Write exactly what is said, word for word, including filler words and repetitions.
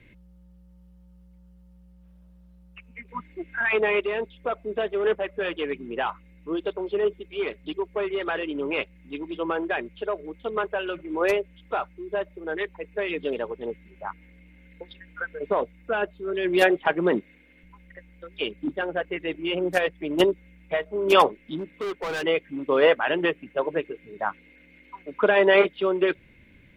우크라이나에 대한 추가 군사 지원을 발표할 계획입니다. 로이터 통신은 십이일 미국 관리의 말을 인용해 미국이 조만간 칠억 오천만 달러 규모의 추가 군사 지원안을 발표할 예정이라고 전했습니다. 통신은 그러면서 추가 지원을 위한 자금은 대통령이 비상사태 대비에 행사할 수 있는 대통령 인출 권한의 근거에 마련될 수 있다고 밝혔습니다. 우크라이나에 지원될